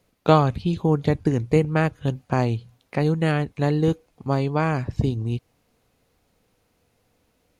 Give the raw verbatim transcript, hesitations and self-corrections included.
ก่อนที่คุณจะตื่นเต้นมากเกินไป กรุณาระลึกไว้ว่าสิ่งนี้